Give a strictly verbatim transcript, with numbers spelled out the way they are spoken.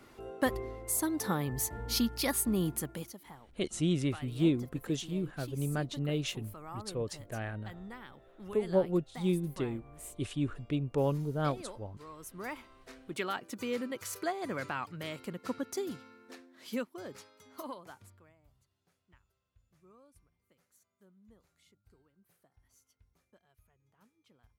But sometimes she just needs a bit of help. It's easy for you because you have an imagination, retorted Diana. But what would you do if you had been born without one? Rosemary, would you like to be in an explainer about making a cup of tea? You would? Oh, that's great. Now, Rosemary thinks the milk should go in first, but her friend Angela